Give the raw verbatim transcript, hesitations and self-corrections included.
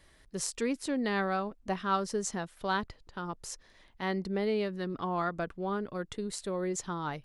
The streets are narrow, the houses have flat tops, and many of them are but one or two stories high.